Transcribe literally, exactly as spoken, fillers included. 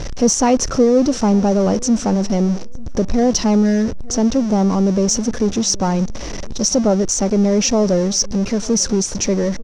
his sights clearly defined by the lights in front of him. The paratimer centered them on the base of the creature's spine, just above its secondary shoulders, and carefully squeezed the trigger.